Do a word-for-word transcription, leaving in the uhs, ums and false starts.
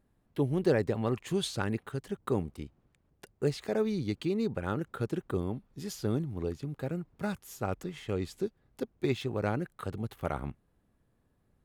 تہنٛد ردعمل چھ سانہ خٲطرٕ قیمتی، تہٕ أسۍ کرو یہ یقینی بناونہٕ خٲطرٕ کٲم ز سٲنۍ ملٲزم کرن پرٛیتھ ساتہٕ شائستہ تہٕ پیشورانہٕ خدمت فراہم۔